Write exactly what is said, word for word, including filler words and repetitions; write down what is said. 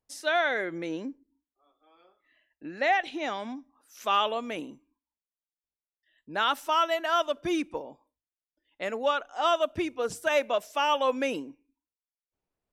serve me, uh-huh. let him follow me. Not following other people and what other people say, but follow me.